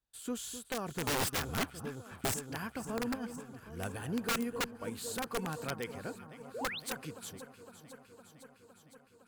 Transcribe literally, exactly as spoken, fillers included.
सुस्त अर्थव्यवस्थामा स्टार्टअपहरूमा लगानी गरिएको पैसाको मात्रा देखेर म चकित छु।